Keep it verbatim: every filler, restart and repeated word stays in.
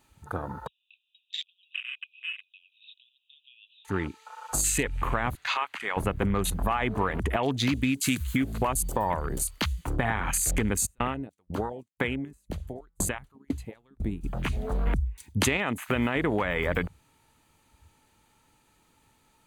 Come. Street. Sip craft cocktails at the most vibrant L G B T Q plus bars. Bask in the sun at the world-famous Fort Zachary Taylor Beach. Dance the night away at a